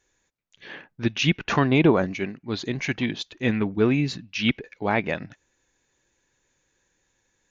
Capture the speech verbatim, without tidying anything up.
The Jeep Tornado engine was introduced in the Willys Jeep wagon.